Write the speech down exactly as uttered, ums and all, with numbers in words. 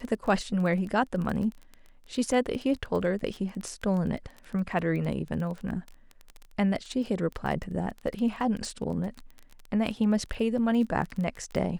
To the question where he got the money, she said that he had told her that he had stolen it from Katerina Ivanovna, and that she had replied to that that he hadn't stolen it, and that he must pay the money back next day.